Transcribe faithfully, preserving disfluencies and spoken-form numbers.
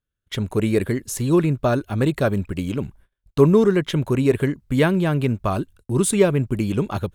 லட்சம் கொரியர்கள் சியோலின்பால் அமெரிக்காவின் பிடியிலும், தொண்ணூறு லட்சம் கொரியர்கள் பியாங்யாங்கின் பால் உருசுயாவின் பிடியிலும் அகப்பட்டனர்.